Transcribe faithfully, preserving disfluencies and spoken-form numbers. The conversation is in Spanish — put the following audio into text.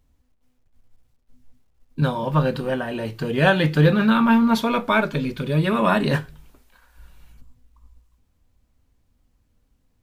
No, para que tú veas, la, la historia, la historia no es nada más en una sola parte, la historia lleva varias.